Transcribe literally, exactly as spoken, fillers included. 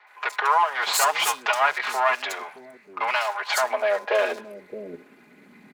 The girl and yourself shall die before I do. Go now and return when they are dead.